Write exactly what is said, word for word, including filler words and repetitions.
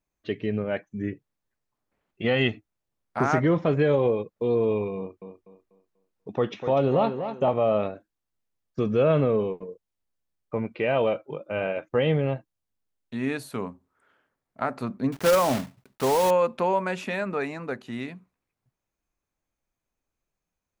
aqui no X D. E aí, Ah, conseguiu fazer o, o, o o portfólio lá? portfólio lá? Tava estudando como que é o, o é, frame, né? Isso. Ah, tu... Então, tô, tô mexendo ainda aqui.